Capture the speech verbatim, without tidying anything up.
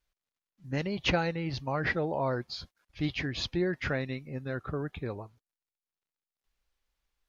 Many Chinese martial arts feature spear training in their curriculum.